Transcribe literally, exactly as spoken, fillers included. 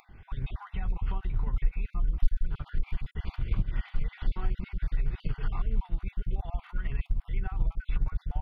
Our capital funding corp at eight hundred, seven hundred, eight hundred. It's fine, and this is an unbelievable offer, and it may not last for much longer.